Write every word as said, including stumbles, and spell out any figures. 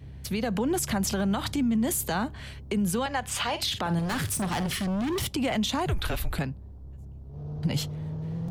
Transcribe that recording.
Weder Bundeskanzlerin noch die Minister in so einer Zeitspanne nachts noch eine vernünftige Entscheidung treffen können. Nicht.